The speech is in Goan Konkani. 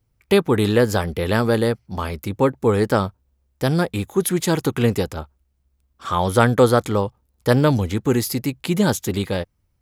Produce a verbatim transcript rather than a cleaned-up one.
एकटे पडिल्ल्या जाण्टेल्यांवेले म्हायतीपट पळयतां तेन्ना एकूच विचार तकलेंत येता, हांव जाण्टो जातलों तेन्ना म्हजी परिस्थिती कितें आसतली काय.